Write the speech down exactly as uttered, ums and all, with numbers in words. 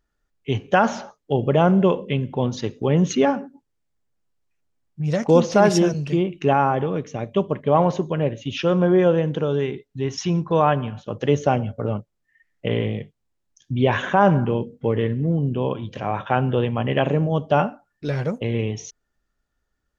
¿Estás obrando en consecuencia? Mirá qué Cosa de interesante. que, claro, exacto, porque vamos a suponer, si yo me veo dentro de, de cinco años, o tres años, perdón, eh, viajando por el mundo y trabajando de manera remota, Claro. eh,